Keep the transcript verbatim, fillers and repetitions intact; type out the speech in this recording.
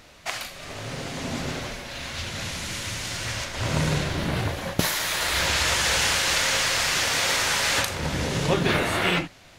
Look at the steam.